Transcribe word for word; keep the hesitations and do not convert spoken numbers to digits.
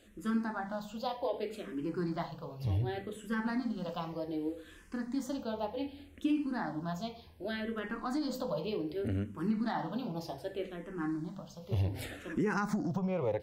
जनताबाट सुझावको अपेक्षा हामीले गरिराखेका हुन्छौँ, उहाँहरूको सुझावलाई नै लिएर काम गर्ने हो। तर त्यसरी गर्दा पनि केही कुराहरूमा चाहिँ उहाँहरूबाट अझै यस्तो भइदिए हुन्थ्यो भन्ने कुराहरू पनि हुनसक्छ, त्यसलाई त मान्नु नै पर्छ। त्यो यहाँ आफू उपमेयर भएर